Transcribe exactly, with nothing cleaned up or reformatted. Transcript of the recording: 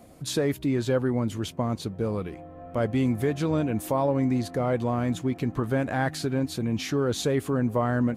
Safety is everyone's responsibility. By being vigilant and following these guidelines, we can prevent accidents and ensure a safer environment